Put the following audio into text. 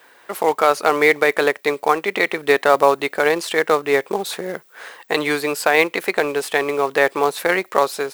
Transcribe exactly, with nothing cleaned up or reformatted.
Forecasts are made by collecting quantitative data about the current state of the atmosphere and using scientific understanding of the atmospheric process